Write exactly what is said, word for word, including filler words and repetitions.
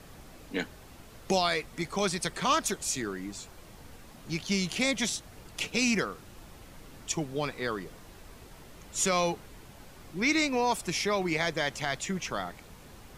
Yeah. But because it's a concert series, you, you can't just cater to one area. So, leading off the show, we had that tattoo track.